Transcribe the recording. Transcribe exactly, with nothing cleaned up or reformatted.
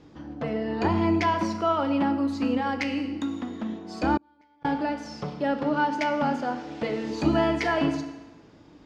Lähendas koolina kuin sinäkin. Sama klass ja puhas lauasahtel suvel sais